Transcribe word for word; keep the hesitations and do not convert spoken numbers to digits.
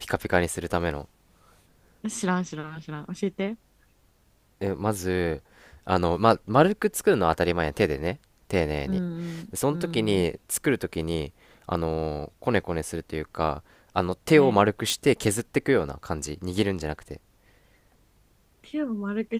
ピカピカにするための。知らん知らん知らん。教えて。え、まず、あの、ま、丸く作るのは当たり前やん。手でね。丁寧うに。んでその時うん。に、作る時に、あのーこねこねするというか、あの、手をうん。丸くして削っていくような感じ。握るんじゃなくて。手を丸く